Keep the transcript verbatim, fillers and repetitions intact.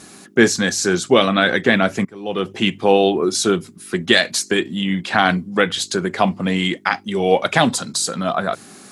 business as well. And I, again, I think a lot of people sort of forget that you can register the company at your accountant's. And I,